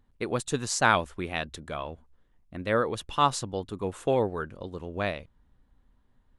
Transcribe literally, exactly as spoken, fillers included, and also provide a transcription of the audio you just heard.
It was to the south we had to go, and there it was possible to go forward a little way.